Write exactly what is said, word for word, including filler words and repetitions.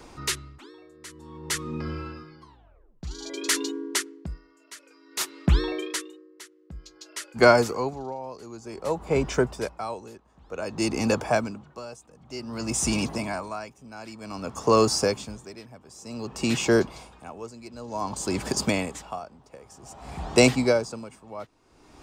Guys, overall, it was a okay trip to the outlet, but I did end up having to bust. I didn't really see anything I liked, not even on the clothes sections. They didn't have a single t-shirt, and I wasn't getting a long sleeve because, man, it's hot in Texas. Thank you guys so much for watching.